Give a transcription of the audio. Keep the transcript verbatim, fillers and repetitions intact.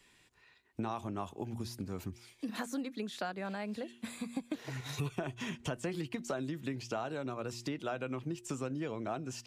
nach und nach umrüsten dürfen. Hast du ein Lieblingsstadion eigentlich? Tatsächlich gibt es ein Lieblingsstadion, aber das steht leider noch nicht zur Sanierung an. Das